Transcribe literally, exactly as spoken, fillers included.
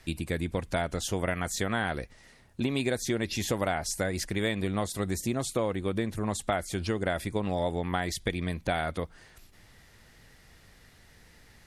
politica di portata sovranazionale. L'immigrazione ci sovrasta, iscrivendo il nostro destino storico dentro uno spazio geografico nuovo mai sperimentato.